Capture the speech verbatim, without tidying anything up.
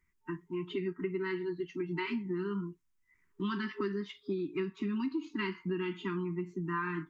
Assim, eu tive o privilégio nos últimos dez anos. Uma das coisas que eu tive muito estresse durante a universidade,